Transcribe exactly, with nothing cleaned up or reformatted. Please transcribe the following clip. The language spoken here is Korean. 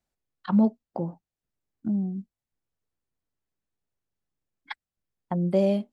다 먹고. 음, 안 돼.